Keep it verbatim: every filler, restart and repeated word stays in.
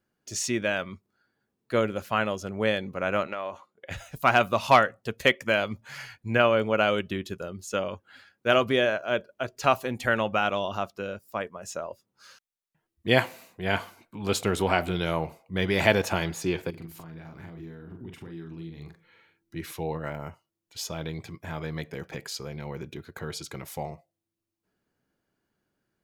to see them go to the finals and win, but I don't know if I have the heart to pick them knowing what I would do to them. So that'll be a, a, a tough internal battle I'll have to fight myself. Yeah. Yeah. Listeners will have to know maybe ahead of time, see if they can find out how you're, which way you're leaning before uh, deciding to how they make their picks so they know where the Duke of Curse is going to fall.